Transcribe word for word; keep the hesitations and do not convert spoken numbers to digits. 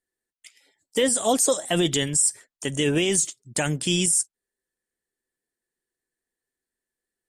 There is also evidence that they raised donkeys.